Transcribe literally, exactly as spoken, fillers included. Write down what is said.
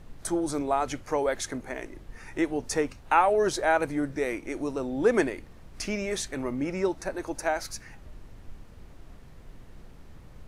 Tools and Logic Pro X Companion. It will take hours out of your day. It will eliminate tedious and remedial technical tasks